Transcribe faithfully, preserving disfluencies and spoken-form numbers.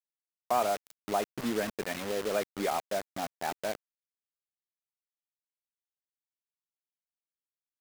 product like to be rented anyway. They like to be OpEx, not CapEx.